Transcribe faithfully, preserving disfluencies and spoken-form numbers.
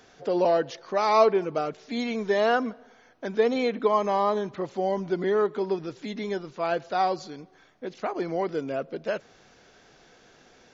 the large crowd and about feeding them. And then he had gone on and performed the miracle of the feeding of the five thousand. It's probably more than that, but that's